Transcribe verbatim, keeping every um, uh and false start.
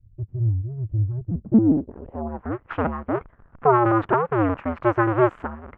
However, she added, for almost all the interest is on his side.